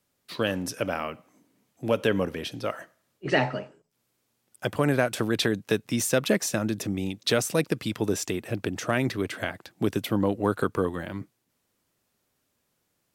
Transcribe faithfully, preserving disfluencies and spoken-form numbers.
friends about what their motivations are. Exactly. I pointed out to Richard that these subjects sounded to me just like the people the state had been trying to attract with its remote worker program.